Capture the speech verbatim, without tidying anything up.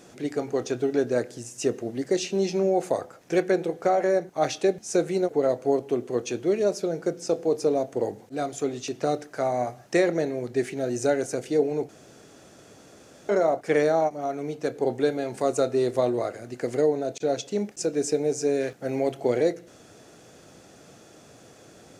implică în procedurile de achiziție publică și nici nu o fac. Drept pentru care aștept să vină cu raportul procedurii astfel încât să pot să-l aprob. Le-am solicitat ca termenul de finalizare să fie unul fără a crea anumite probleme în faza de evaluare. Adică vreau în același timp să deseneze în mod corect